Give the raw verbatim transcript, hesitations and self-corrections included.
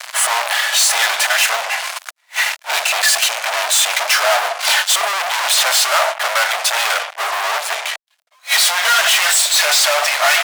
thought stayed attached to it. In that case, the Kingpin and Sea can travel. So what we'll do is test it out. Come back and tell you what we really think. Okay, so we got a chance to test out the I